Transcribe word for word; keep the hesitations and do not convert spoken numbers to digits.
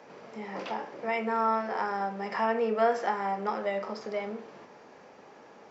Yeah, but right now uh my current neighbours are not very close to them.